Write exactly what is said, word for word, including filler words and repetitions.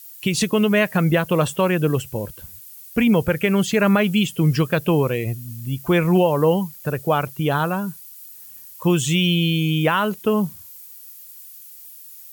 che secondo me ha cambiato la storia dello sport. Primo, perché non si era mai visto un giocatore di quel ruolo, tre quarti ala, così alto,